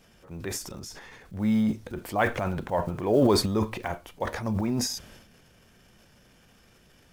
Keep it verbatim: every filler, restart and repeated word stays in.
distance. We, the flight planning department, will always look at what kind of winds